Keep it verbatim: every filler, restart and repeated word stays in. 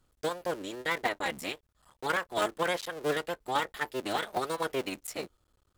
অত্যন্ত নিন্দার ব্যাপার যে ওরা কর্পোরেশনগুলোকে কর ফাঁকি দেওয়ার অনুমতি দিচ্ছে।